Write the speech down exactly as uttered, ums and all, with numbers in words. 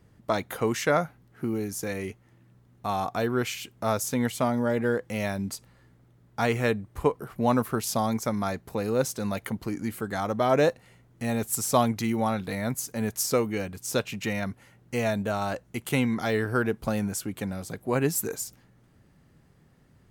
by Kosha, who is a uh, Irish uh, singer-songwriter, and I had put one of her songs on my playlist and like completely forgot about it. And it's the song "Do You Want to Dance?" and it's so good. It's such a jam. And uh, it came. I heard it playing this weekend. And I was like, "What is this?"